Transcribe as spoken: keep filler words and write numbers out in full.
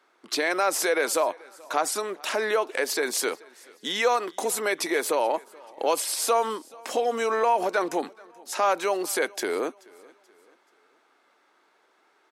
제나셀에서 가슴 탄력 에센스, 이연 코스메틱에서 어썸 포뮬러 화장품 사 종 세트,